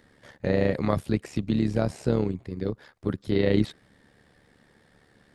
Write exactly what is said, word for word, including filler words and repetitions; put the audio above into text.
é, uma flexibilização, entendeu? Porque é isso